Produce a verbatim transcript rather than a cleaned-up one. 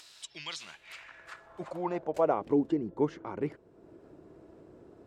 umrzne. U kůlny popadá proutěný koš a rych.